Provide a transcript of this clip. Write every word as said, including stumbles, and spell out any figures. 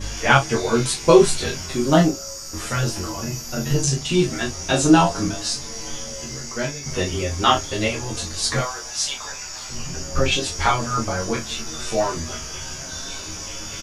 He afterwards boasted to Langfresnoy of his achievement as an alchemist, and regretted that he had not been able to discover the secret of the precious powder by which he performed them.